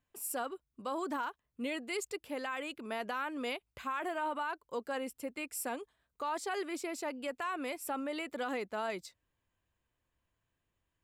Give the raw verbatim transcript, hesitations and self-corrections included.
सभ बहुधा निर्दिष्ट खेलाड़ीक मैदानमे ठाढ़ रहबाक ओकर स्थितिक सङ्ग कौशल विशेषज्ञतामे सम्मिलित रहैत अछि।